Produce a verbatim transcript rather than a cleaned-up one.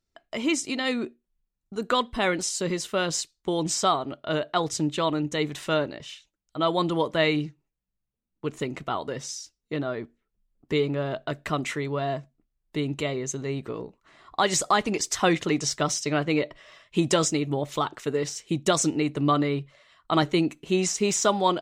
his, you know, the godparents to his firstborn son are Elton John and David Furnish. And I wonder what they would think about this, you know, being a, a country where being gay is illegal. I just, I think it's totally disgusting. I think it, he does need more flack for this. He doesn't need the money. And I think he's he's someone,